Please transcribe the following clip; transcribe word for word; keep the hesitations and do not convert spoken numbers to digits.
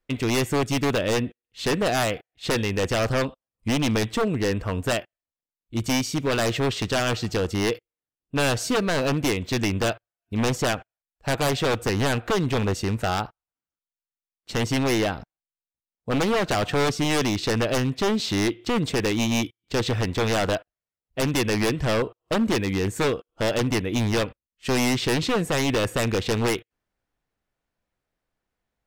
主耶稣基督的恩、神的爱、圣灵的交通与你们众人同在，以及希伯来书十章二十九节，那谢曼恩典之灵的，你们想他该受怎样更重的刑罚？诚心喂养，我们要找出新约里神的恩真实正确的意义，这是很重要的。恩典的源头、恩典的元素和恩典的应用，属于神圣三一的三个身位。